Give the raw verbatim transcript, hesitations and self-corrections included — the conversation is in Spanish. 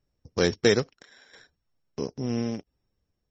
pues, pero, mm,